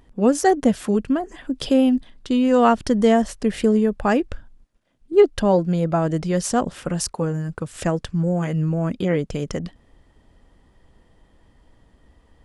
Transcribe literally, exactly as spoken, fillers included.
Was that the footman who came to you after death to fill your pipe? You told me about it yourself. Raskolnikov felt more and more irritated.